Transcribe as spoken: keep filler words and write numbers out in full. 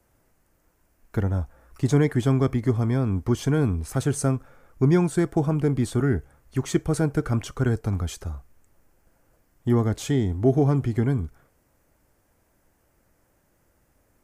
그러나 기존의 규정과 비교하면 부시는 사실상 음용수에 포함된 비소를 육십 퍼센트 감축하려 했던 것이다. 이와 같이 모호한 비교는